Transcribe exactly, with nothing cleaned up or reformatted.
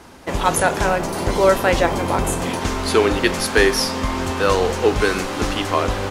It pops out kind of like a glorified Jack in the Box. So when you get the space, they'll open the pea pod.